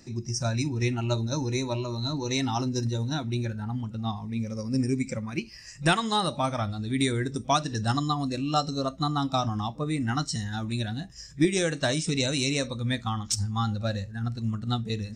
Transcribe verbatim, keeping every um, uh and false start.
புத்திசாலி, ஒரே நல்லவங்க, ஒரே வல்லவங்க, ஒரே நாளும் தெரிஞ்சவங்க அப்படிங்கிற தனம் மட்டும்தான் அப்படிங்கிறத வந்து நிரூபிக்கிற மாதிரி தனம் தான் அதை பார்க்குறாங்க. அந்த வீடியோ எடுத்து பார்த்துட்டு தனம் தான் வந்து எல்லாத்துக்கும் ரத்னம் தான் காரணம், நான் அப்போவே நினச்சேன் அப்படிங்கிறாங்க. வீடியோ எடுத்த ஐஸ்வர்யாவை ஏரியா பக்கமே காணும். அம்மா அந்த பாரு தனத்துக்கு மட்டும்தான் பேர்,